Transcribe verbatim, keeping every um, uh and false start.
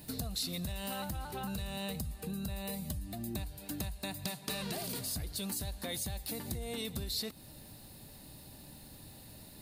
ต้องเชียนายนายนายใส่จงสักไก่สักแค่เตยเบอร์